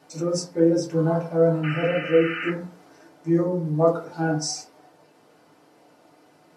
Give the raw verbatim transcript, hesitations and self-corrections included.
Churros players do not have an inherent right to view mugged hands.